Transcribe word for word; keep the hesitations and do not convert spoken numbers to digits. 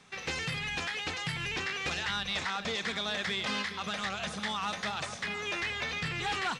والآن حبيب قلبي أبا نور اسمه عباس. يلا